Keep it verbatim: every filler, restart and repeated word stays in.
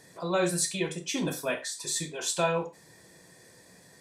allows the skier to tune the flex to suit their style.